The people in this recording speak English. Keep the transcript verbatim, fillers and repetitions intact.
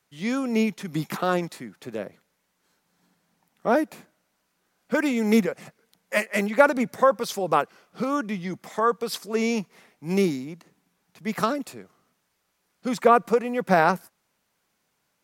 you need to be kind to today? Right? Who do you need to, and, and you got to be purposeful about it. Who do you purposefully need to be kind to? Who's God put in your path?